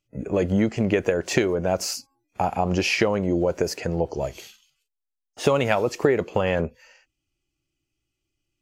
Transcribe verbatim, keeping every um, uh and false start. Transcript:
like you can get there too. And that's, I'm just showing you what this can look like. So anyhow, let's create a plan.